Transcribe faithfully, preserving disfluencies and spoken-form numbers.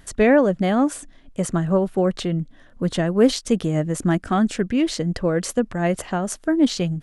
Spiral of nails is my whole fortune, which I wish to give as my contribution towards the bride's house furnishing.